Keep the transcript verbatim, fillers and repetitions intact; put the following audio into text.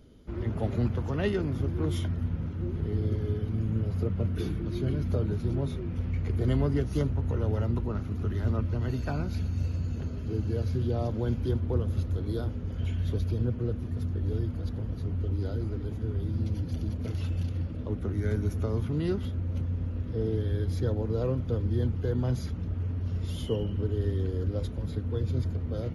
En conjunto con ellos, nosotros eh, en nuestra participación establecimos que tenemos ya tiempo colaborando con las autoridades norteamericanas. Desde hace ya buen tiempo la Fiscalía sostiene pláticas periódicas con las autoridades del F B I y distintas autoridades de Estados Unidos. Eh, se abordaron también temas sobre las consecuencias que pueda